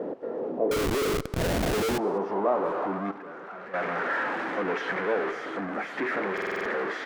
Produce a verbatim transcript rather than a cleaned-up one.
El Déu desolada collita a terra, on els caragols embastifan els